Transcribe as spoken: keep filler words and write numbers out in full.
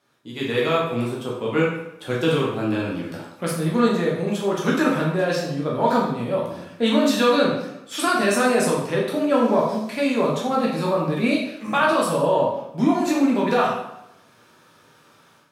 이게 내가 공수처법을 절대적으로 반대하는 이유다. 그렇습니다. 이분은 이제 공수처법을 절대로 반대하시는 이유가 명확한 분이에요. 네. 이번 지적은 수사 대상에서 대통령과 국회의원, 청와대 비서관들이 빠져서 무용지물인 법이다.